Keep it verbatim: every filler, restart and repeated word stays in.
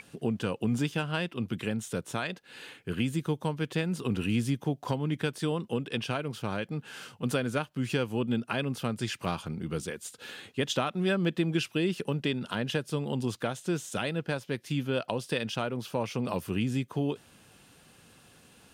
unter Unsicherheit und begrenzter Zeit, Risikokompetenz und Risikokommunikation und Entscheidungsverhalten. Und seine Sachbücher wurden in einundzwanzig Sprachen übersetzt. Jetzt starten wir mit dem Gespräch und den Einschätzungen unseres Gastes, seine Perspektive aus der Entscheidungsforschung auf Risiko.